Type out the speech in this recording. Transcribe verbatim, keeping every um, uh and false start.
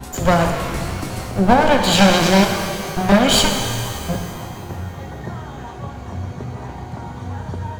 Город Жизни носит